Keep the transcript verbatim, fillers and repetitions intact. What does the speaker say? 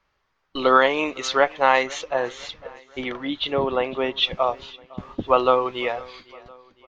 Lorraine is recognized as a regional language of Wallonia.